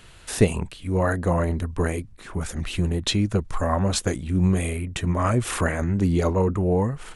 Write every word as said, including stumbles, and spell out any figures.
think you are going to break with impunity the promise that you made to my friend the Yellow Dwarf?